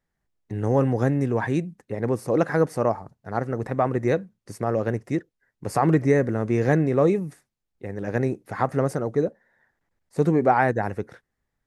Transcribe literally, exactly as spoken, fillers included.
ان هو المغني الوحيد. يعني بص اقول لك حاجه بصراحه، انا عارف انك بتحب عمرو دياب، تسمع له اغاني كتير، بس عمرو دياب لما بيغني لايف، يعني الاغاني في حفله مثلا او كده، صوته بيبقى عادي على فكره.